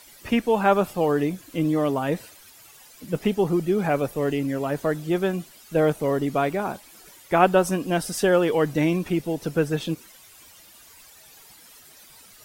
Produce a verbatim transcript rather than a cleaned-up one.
people have authority in your life. The people who do have authority in your life are given their authority by God. God doesn't necessarily ordain people to positions